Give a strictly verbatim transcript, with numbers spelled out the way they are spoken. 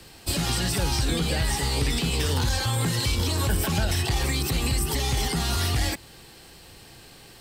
This has got zero deaths and forty-two kills.